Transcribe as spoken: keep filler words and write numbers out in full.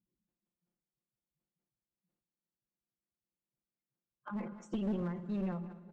Ay, sí, me imagino.